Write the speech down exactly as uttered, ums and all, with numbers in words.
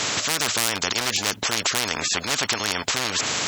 Further find that ImageNet pre-training significantly improves